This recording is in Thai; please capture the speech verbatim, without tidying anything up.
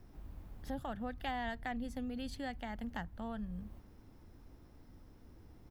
ฉันขอโทษแกแล้วกันที่ฉันไม่ได้เชื่อแกตั้งแต่ต้น